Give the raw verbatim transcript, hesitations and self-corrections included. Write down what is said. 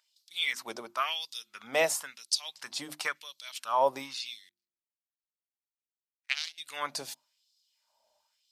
experience with it, with all the, the mess and the talk that you've kept up after all these years? How are you going to